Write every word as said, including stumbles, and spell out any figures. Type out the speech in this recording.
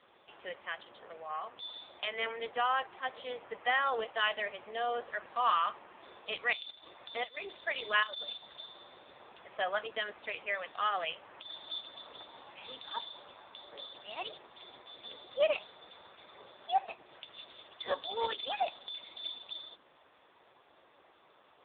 to attach it to the wall. And then when the dog touches the bell with either his nose or paw, it rings. And it rings pretty loudly. So let me demonstrate here with Ollie. Ready, pup? Ready? Get it! Get it! Good boy, get it!